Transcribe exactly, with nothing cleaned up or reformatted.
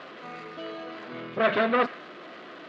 Para que a nossa